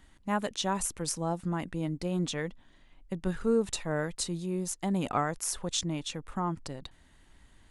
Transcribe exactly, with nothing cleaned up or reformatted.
Now that Jasper's love might be endangered, it behooved her to use any arts which nature prompted.